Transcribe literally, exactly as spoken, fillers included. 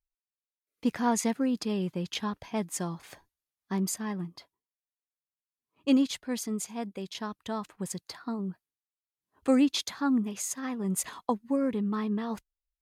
Because every day they chop heads off, I'm silent. In each person's head they chopped off was a tongue. For each tongue they silence, a word in my mouth